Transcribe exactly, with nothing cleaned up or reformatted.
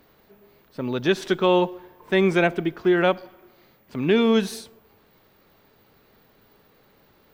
some logistical things that have to be cleared up, some news.